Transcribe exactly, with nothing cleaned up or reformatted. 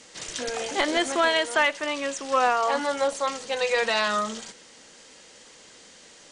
And this one is siphoning as well. And then this one's gonna go down.